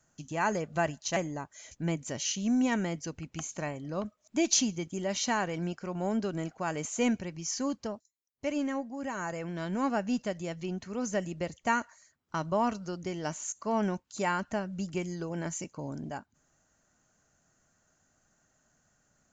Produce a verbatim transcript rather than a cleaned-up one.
micidiale varicella, mezza scimmia, mezzo pipistrello, decide di lasciare il micromondo nel quale è sempre vissuto per inaugurare una nuova vita di avventurosa libertà a bordo della sconocchiata Bighellona seconda.